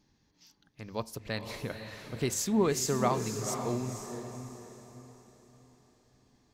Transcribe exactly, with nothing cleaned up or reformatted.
And what's the plan here? Okay, Suho is surrounding his own